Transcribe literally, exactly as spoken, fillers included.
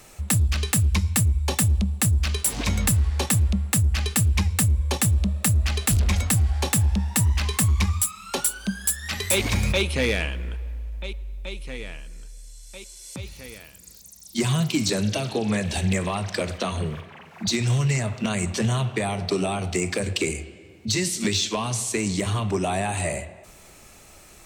A K N A K N A K N यहाँ की जनता को मैं धन्यवाद करता हूँ जिन्होंने अपना इतना प्यार दुलार देकर के जिस विश्वास से यहाँ बुलाया है